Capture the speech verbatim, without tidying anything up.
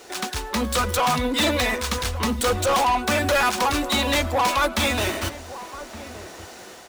Mtoto wa mjini, mtoto wa mpinde hapa mjini kwa makini.